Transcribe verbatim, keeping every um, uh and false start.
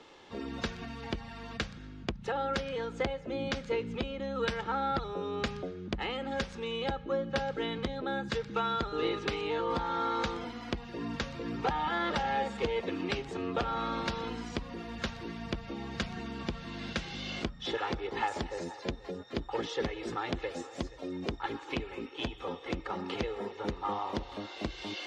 Toriel saves me, takes me to her home, and hooks me up with a brand new monster phone. Leaves me alone, but I escape and need some bones. Should I be a pacifist, or should I use my fists? I'm feeling evil, think I'll kill them all.